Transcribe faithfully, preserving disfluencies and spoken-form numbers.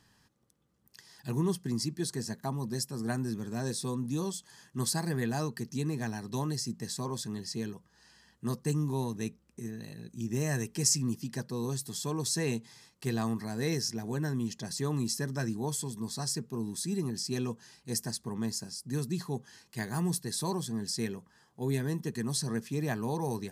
Algunos principios que sacamos de estas grandes verdades son: Dios nos ha revelado que tiene galardones y tesoros en el cielo. No tengo de, eh, idea de qué significa todo esto, solo sé que la honradez, la buena administración y ser dadivosos nos hace producir en el cielo estas promesas. Dios dijo que hagamos tesoros en el cielo. Obviamente que no se refiere al oro o, di-